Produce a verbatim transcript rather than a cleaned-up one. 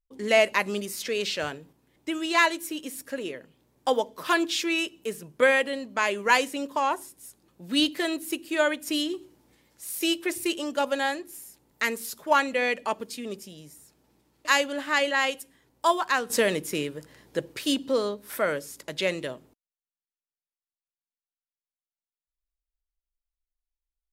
led administration, the reality is clear. Our country is burdened by rising costs, weakened security, secrecy in governance, and squandered opportunities. I will highlight our alternative, the People First agenda.